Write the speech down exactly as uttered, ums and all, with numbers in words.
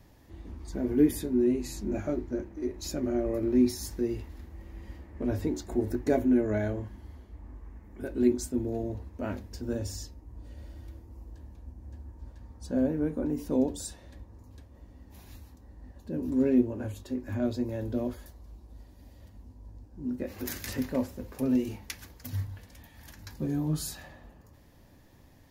So I've loosened these in the hope that it somehow releases the, what I think is called the governor rail, that links them all back to this. So anyway, got any thoughts? Don't really want to have to take the housing end off. And get the, take off the pulley wheels.